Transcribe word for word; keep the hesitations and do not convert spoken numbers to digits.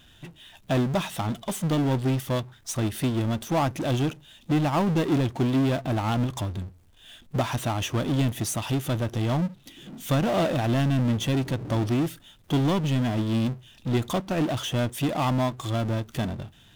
البحث عن أفضل وظيفة صيفية مدفوعة الأجر للعودة إلى الكلية العام القادم. بحث عشوائيا في الصحيفة ذات يوم فرأى إعلانا من شركة توظيف طلاب جامعيين لقطع الأخشاب في أعماق غابات كندا.